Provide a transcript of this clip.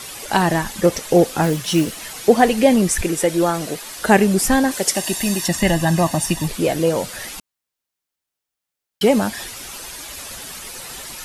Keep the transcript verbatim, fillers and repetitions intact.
r dot org. Uhali gani msikilizaji wangu? Karibu sana katika kipindi cha Sera za Ndoa kwa siku hii ya leo. Jema